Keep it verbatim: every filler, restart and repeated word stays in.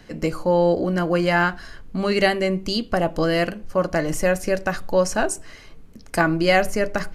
dejó una huella muy grande en ti para poder fortalecer ciertas cosas, cambiar ciertas